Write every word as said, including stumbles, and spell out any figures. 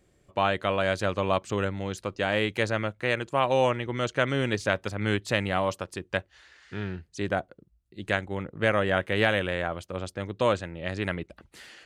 paikalla ja sieltä on lapsuuden muistot ja ei kesämökkejä nyt vaan ole niin kuin myöskään myynnissä, että sä myyt sen ja ostat sitten mm. siitä ikään kuin veron jälkeen jäljelle jäävästä osasta jonkun toisen, niin eihän siinä mitään.